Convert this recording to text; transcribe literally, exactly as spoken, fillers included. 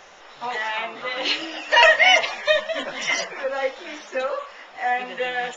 and uh, like so, and uh,